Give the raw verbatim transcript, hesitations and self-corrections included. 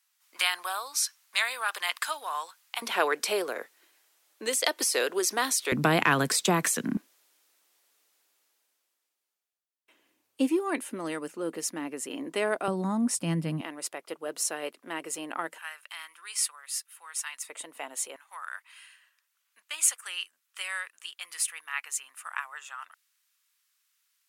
Dan Wells, Mary Robinette Kowal, and Howard Taylor. This episode was mastered by Alex Jackson. If you aren't familiar with Locus Magazine, they're a long-standing and respected website, magazine, archive, and resource for science fiction, fantasy, and horror. Basically, they're the industry magazine for our genre.